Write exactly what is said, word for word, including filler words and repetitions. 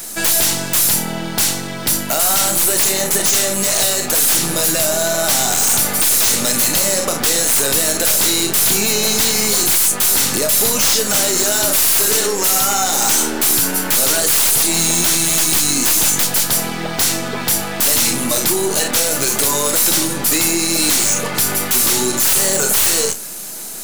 А зачем, зачем мне это земля? Мне небо без завета птиц. Я пущенная стрела. Прости, я не могу этот город любить. Будь в сердце